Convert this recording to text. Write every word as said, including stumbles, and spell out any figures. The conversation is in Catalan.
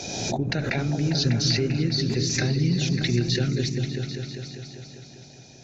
Executa canvis en celles i pestanyes utilitzant les